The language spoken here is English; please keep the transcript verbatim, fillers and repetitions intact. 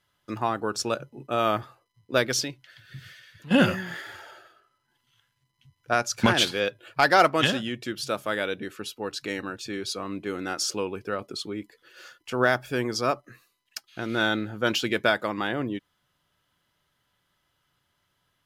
in Hogwarts le- uh, Legacy. Yeah. That's kind Much. of it. I got a bunch yeah. of YouTube stuff I got to do for Sports Gamer too, so I'm doing that slowly throughout this week to wrap things up, and then eventually get back on my own YouTube.